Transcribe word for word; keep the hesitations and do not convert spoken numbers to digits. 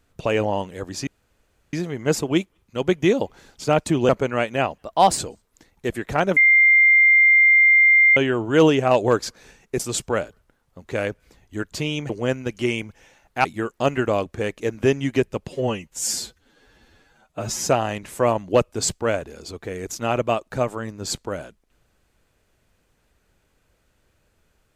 play along every season. If you miss a week, no big deal. It's not too late to jump in right now. But also, if you're kind of you're really how it works, it's the spread, okay? Your team win the game at your underdog pick, and then you get the points assigned from what the spread is, okay? It's not about covering the spread.